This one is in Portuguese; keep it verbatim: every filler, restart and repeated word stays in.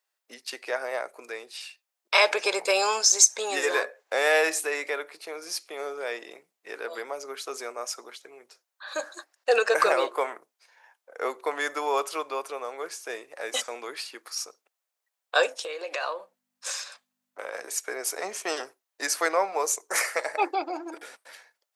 e tinha que arranhar com o dente. É, porque ele tem uns espinhos, ele, né? É, esse daí que era o que tinha uns espinhos aí. Ele é bem mais gostosinho. Nossa, eu gostei muito. Eu nunca comi. eu, comi. eu comi do outro, do outro eu não gostei. Aí são dois tipos. Ok, legal. É, experiência. Enfim, isso foi no almoço.